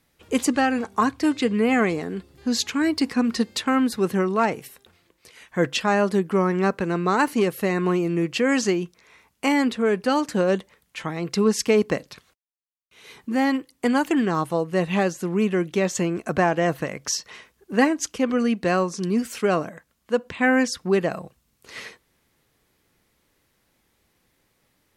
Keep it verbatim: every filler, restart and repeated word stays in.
It's about an octogenarian who's trying to come to terms with her life, her childhood growing up in a mafia family in New Jersey, and her adulthood trying to escape it. Then another novel that has the reader guessing about ethics, that's Kimberly Bell's new thriller, The Paris Widow.